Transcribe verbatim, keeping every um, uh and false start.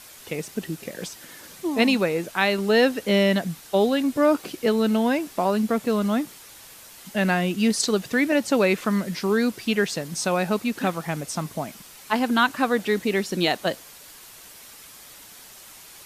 case, but who cares? Oh. Anyways, I live in Bolingbrook, Illinois, Bolingbrook, Illinois. And I used to live three minutes away from Drew Peterson. So I hope you cover him at some point. I have not covered Drew Peterson yet, but